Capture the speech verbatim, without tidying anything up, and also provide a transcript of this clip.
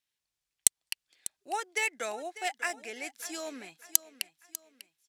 Wode ɖɔ woƒe agelétiwo me.